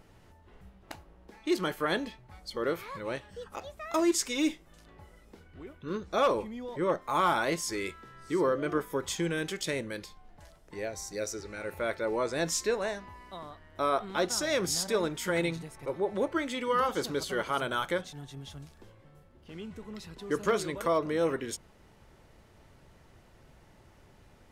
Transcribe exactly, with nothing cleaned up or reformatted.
He's my friend. Sort of, in a way. Uh, oh, Itsuki! Hmm? Oh, you're... Ah, I see. You were a member of Fortuna Entertainment. Yes, yes, as a matter of fact, I was, and still am. Uh, I'd say I'm still in training, but what, what brings you to our office, Mister Hananaka? Your president called me over to...